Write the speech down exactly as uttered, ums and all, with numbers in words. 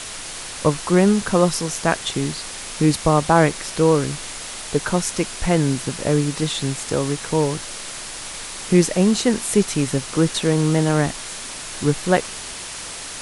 of grim colossal statues whose barbaric story the caustic pens of erudition still record, whose ancient cities of glittering minarets reflect